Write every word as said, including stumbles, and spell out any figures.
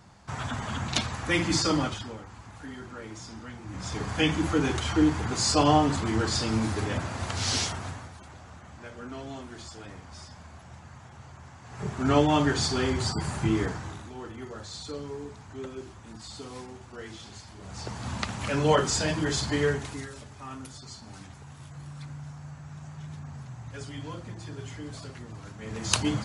Thank you so much, Lord, for your grace in bringing us here. Thank you for the truth of the songs we were singing today, that we're no longer slaves. We're no longer slaves to fear. Lord, you are so good and so gracious to us. And Lord, send your Spirit here upon us this morning. As we look into the truths of your word, may they speak